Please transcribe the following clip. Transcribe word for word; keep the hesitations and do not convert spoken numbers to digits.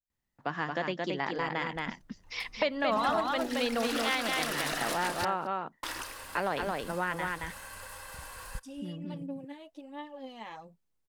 ปะคะก็ได้กินละร้านนั้นเป็นหนูว่ามันเป็นเมนูที่ง่ายเหมือนกันนะแต่ว่าก็อร่อยอร่อยก็ว่านะจริงมันดูน่ากินมากเลยอ่ะ